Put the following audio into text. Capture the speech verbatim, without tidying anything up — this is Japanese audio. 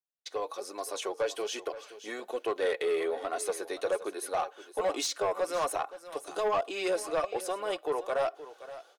石川数正紹介してほしいということで、えー、お話しさせていただくんですが、この石川数正、徳川家康が幼い頃から